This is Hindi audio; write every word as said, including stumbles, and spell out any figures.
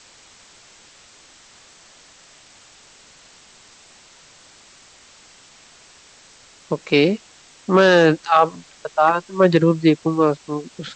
ओके। मैं आप बता रहे तो मैं जरूर देखूंगा उसको।